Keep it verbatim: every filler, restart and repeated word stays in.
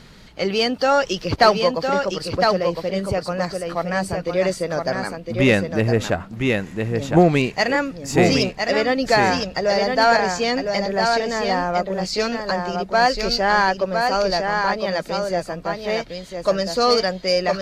el viento y que está el un viento, poco fresco, por supuesto, la diferencia con las jornadas anteriores se nota, Hernán. Bien, desde ya, bien, desde bien. ya. Mumi. Hernán, sí, sí Hernán, Verónica sí, lo adelantaba recién en relación a la vacunación antigripal que ya ha comenzado la campaña en la provincia de Santa Fe, comenzó durante la